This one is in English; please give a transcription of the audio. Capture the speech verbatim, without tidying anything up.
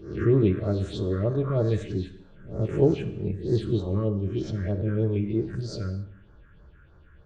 Truly, I was surrounded by mysteries. Unfortunately, this was one with which I had no immediate concern.